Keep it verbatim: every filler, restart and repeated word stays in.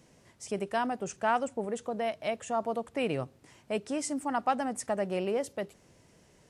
σχετικά με τους κάδους που βρίσκονται έξω από το κτίριο. Εκεί, σύμφωνα πάντα με τις καταγγελίες,